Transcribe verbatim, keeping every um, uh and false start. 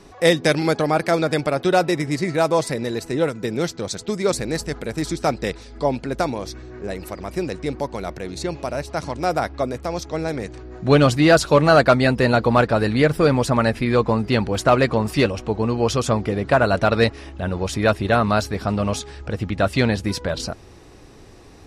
El termómetro marca una temperatura de dieciséis grados en el exterior de nuestros estudios en este preciso instante. Completamos la información del tiempo con la previsión para esta jornada. Conectamos con la E M E T. Buenos días, jornada cambiante en la comarca del Bierzo. Hemos amanecido con tiempo estable, con cielos poco nubosos, aunque de cara a la tarde la nubosidad irá a más, dejándonos precipitaciones dispersas.